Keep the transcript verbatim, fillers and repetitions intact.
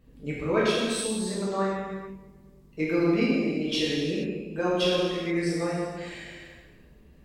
Непрочный суд земной, и голубей не чернил галчонкой белизной.